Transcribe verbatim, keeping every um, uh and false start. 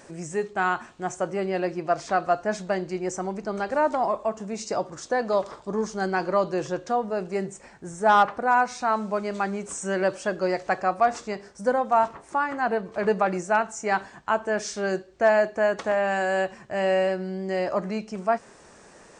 Wizyta na stadionie Legii Warszawa też będzie niesamowitą nagrodą. O, oczywiście oprócz tego różne nagrody rzeczowe, więc zapraszam, bo nie ma nic lepszego jak taka właśnie zdrowa, fajna ry rywalizacja, a też te, te, te e, orliki właśnie